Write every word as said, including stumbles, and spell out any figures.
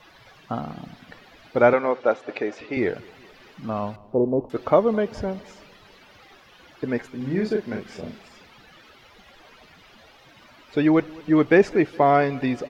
Uh, but I don't know if that's the case here. No. But it makes the cover make sense. It makes the music make sense. So you would you would basically find these